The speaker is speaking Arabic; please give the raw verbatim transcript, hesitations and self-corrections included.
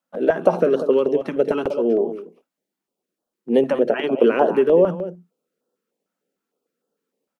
لا، تحت الاختبار دي بتبقى ثلاث شهور ان انت متعين بالعقد دوت